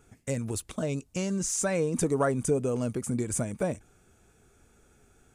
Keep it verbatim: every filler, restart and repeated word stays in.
and was playing insane, took it right into the Olympics and did the same thing.